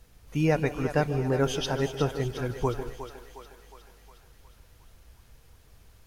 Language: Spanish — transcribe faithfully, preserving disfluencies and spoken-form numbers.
Di a reclutar numerosos adeptos dentro del pueblo.